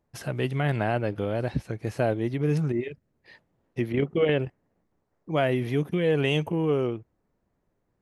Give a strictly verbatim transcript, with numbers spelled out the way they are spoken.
Não saber de mais nada agora, só quer saber de brasileiro. E viu que o, el... Uai, viu que o elenco